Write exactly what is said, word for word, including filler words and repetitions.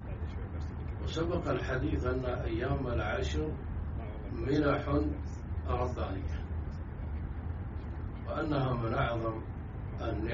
وسبق الحديث أن أيام العشر منح ربانية وأنها من أعظم النعم